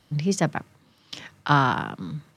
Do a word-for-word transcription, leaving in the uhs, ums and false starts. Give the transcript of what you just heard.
ที่จะแบบ